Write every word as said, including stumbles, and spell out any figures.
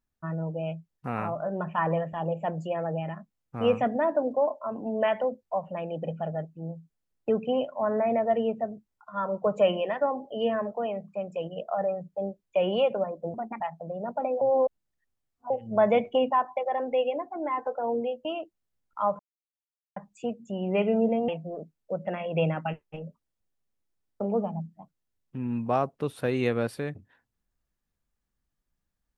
खान हो गए, हाँ और मसाले वसाले सब्जियां वगैरह, ये हाँ सब ना तुमको अम, मैं तो ऑफलाइन ही प्रेफर करती हूँ। क्योंकि ऑनलाइन अगर ये सब हमको चाहिए ना, तो हम ये हमको इंस्टेंट चाहिए, और इंस्टेंट चाहिए तो भाई तुमको अच्छा पैसा देना पड़ेगा। तो हम्म, बजट के हिसाब से अगर हम देखें ना, तो मैं तो कहूंगी कि ऑफ- अच्छी चीजें भी मिलेंगी, उतना ही देना पड़ेगा। तुमको क्या लगता है? हम्म, बात तो सही है वैसे।